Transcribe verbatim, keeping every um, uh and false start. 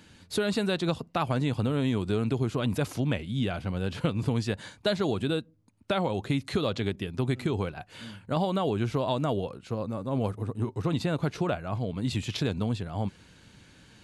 虽然现在这个大环境，很多人有的人都会说，哎，你在服美役啊什么的这种东西，但是我觉得待会儿我可以 Q 到这个点，都可以 Q 回来。然后那我就说，哦，那我说，那那我我说我说你现在快出来，然后我们一起去吃点东西，然后